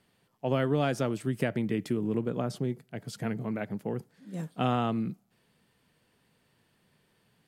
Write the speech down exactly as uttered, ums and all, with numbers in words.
Although I realized I was recapping day two a little bit last week. I was kind of going back and forth. Yeah. Um,